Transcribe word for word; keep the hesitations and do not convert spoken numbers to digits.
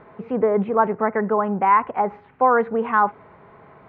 You see the geologic record going back as far as we have